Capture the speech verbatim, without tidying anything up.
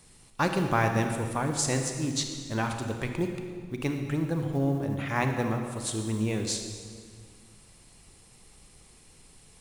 I can buy them for five cents each, and after the picnic, we can bring them home and hang them up for souvenirs.